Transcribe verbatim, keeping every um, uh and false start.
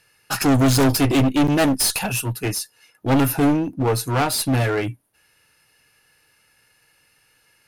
The battle resulted in immense casualties, one of whom was Ras Marye.